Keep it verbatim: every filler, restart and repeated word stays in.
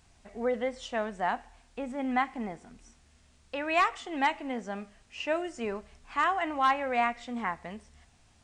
where this shows up is in mechanisms. A reaction mechanism shows you how and why a reaction happens,